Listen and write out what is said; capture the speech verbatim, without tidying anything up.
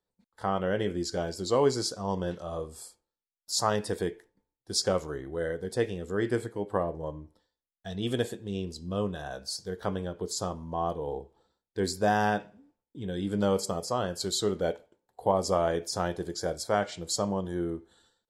Kant or any of these guys, there's always this element of scientific discovery where they're taking a very difficult problem, and even if it means monads, they're coming up with some model. There's that, you know, even though it's not science, there's sort of that quasi-scientific satisfaction of someone who